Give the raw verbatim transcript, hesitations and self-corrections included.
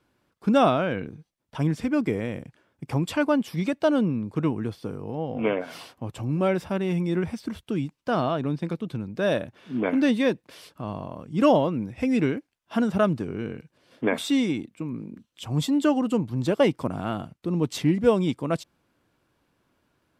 그날 당일 새벽에 경찰관 죽이겠다는 글을 올렸어요. 네. 어, 정말 살해 행위를 했을 수도 있다 이런 생각도 드는데 네. 근데 이제 어, 이런 행위를 하는 사람들 네. 혹시 좀 정신적으로 좀 문제가 있거나 또는 뭐 질병이 있거나